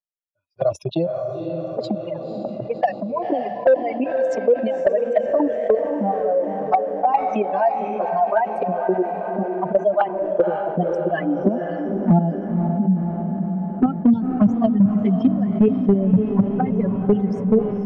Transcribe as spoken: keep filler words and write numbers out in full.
Здравствуйте. Очень приятно. Итак, можно ли в полной мере сегодня говорить о том, что э, в Абхазии развит познавательный уровень образования на избрании? Как у нас поставлено это дело, ведь в Абхазии находится